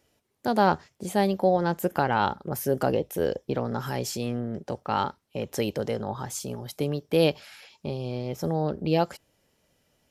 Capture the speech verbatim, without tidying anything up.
ただ、実際にこう夏から、まあ、数ヶ月いろんな配信とか、えーツイートでの発信をしてみて、えーそのリアク